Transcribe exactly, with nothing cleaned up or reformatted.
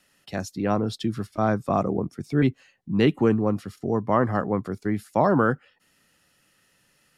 Castellanos two for five, Votto one for three, Naquin one for four, Barnhart one for three, Farmer